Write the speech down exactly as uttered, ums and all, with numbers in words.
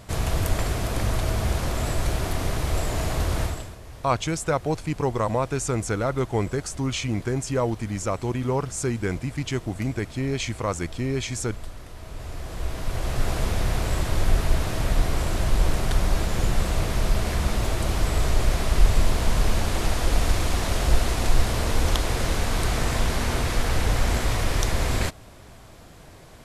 Acestea pot fi programate să înțeleagă contextul și intenția utilizatorilor, să identifice cuvinte cheie și fraze cheie și să